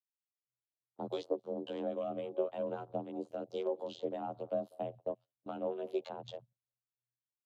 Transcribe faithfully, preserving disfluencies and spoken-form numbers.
A questo punto il regolamento è un atto amministrativo considerato perfetto, ma non efficace.